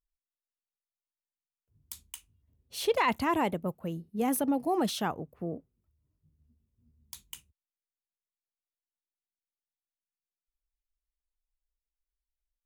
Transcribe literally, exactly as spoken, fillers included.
Shida a tara da bakwai ya zama goma sha uku.